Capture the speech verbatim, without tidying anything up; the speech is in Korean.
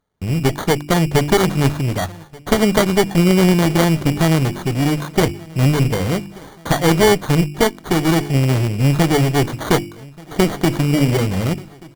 녹취했던 대표를 지냈습니다. 최근까지도 국민의힘에 대한 비판의 목소리를 크게 냈는데, 자, 어제 전격적으로 국민의힘 윤석열 후보 직속 헬스케 준비위원회